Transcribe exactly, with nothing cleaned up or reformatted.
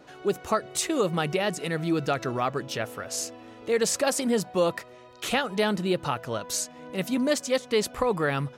with part two of my dad's interview with Doctor Robert Jeffress. They're discussing his book, Countdown to the Apocalypse. And if you missed yesterday's program,